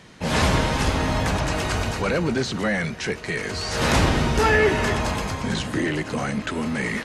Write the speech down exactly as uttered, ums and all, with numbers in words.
Whatever this grand trick is, is really going to amaze.